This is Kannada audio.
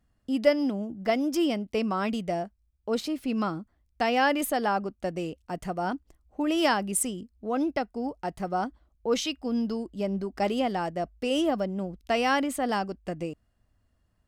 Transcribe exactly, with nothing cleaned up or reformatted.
ಇದನ್ನು ಗಂಜಿಯಂತೆ ಮಾಡಿದ ಒಶಿಫಿಮ ತಯಾರಿಸಲಾಗುತ್ತದೆ ಅಥವಾ ಹುಳಿಯಾಗಿಸಿ ಒಂಟಕು ಅಥವಾ ಒಶಿಕುಂದು ಎಂದು ಕರೆಯಲಾದ ಪೇಯವನ್ನು ತಯಾರಿಸಲಾಗುತ್ತದೆ.